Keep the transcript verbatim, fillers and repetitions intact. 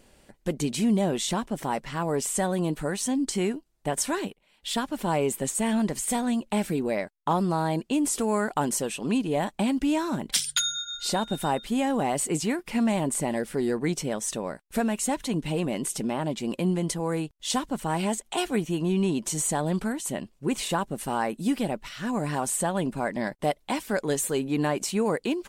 But did you know Shopify powers selling in person, too? That's right. Shopify is the sound of selling everywhere. Online, in-store, on social media, and beyond. Shopify P O S is your command center for your retail store. From accepting payments to managing inventory, Shopify has everything you need to sell in person. With Shopify, you get a powerhouse selling partner that effortlessly unites your in